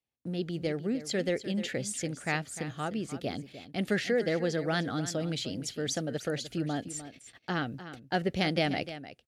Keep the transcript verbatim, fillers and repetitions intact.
maybe their roots or their interests in crafts and hobbies again. And for sure, there was a run on sewing machines for some of the first few months um, of the pandemic.